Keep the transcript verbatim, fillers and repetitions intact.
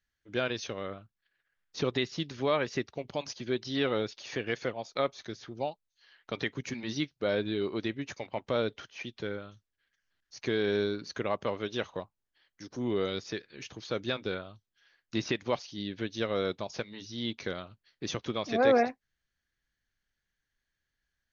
Faut bien aller sur, euh, sur des sites, voir, essayer de comprendre ce qu'il veut dire, euh, ce qui fait référence à, parce que souvent, quand tu écoutes une musique, bah, de- au début, tu comprends pas tout de suite euh, ce que, ce que le rappeur veut dire, quoi. Du coup, euh, c'est, je trouve ça bien de, d'essayer de voir ce qu'il veut dire euh, dans sa musique euh, et surtout dans ses Ouais, textes. ouais.